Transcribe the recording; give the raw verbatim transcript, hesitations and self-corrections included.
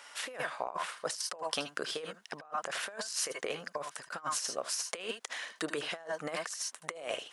Verhoef was talking to him about the first sitting of the Council of State to be held next day.